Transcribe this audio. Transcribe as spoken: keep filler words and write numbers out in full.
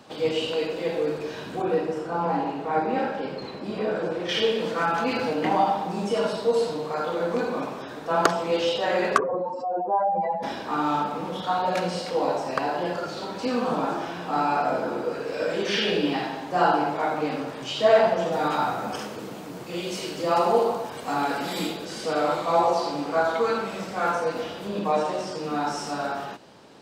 Я считаю, требует более доскональной проверки и разрешения конфликта, но не тем способом, который выбран, потому что я считаю, это создание а, ну, скандальной ситуации. А для конструктивного а, решения данной проблемы, считаю, нужно перейти в диалог а, и с руководством городской администрации, и непосредственно с